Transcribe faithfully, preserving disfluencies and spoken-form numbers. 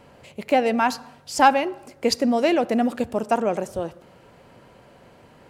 Es que además saben que este modelo tenemos que exportarlo al resto de España.